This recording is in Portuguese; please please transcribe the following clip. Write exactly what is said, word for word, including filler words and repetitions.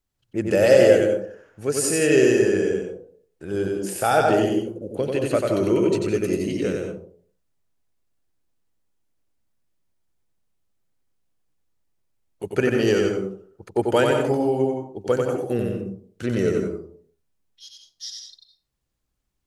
ideia. Você eh, sabe aí o quanto ele faturou de bilheteria? O primeiro. O, o Pânico. O Pânico um primeiro.